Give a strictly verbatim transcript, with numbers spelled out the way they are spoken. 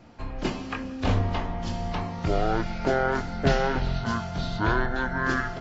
Five, five, five, six, seven, eight.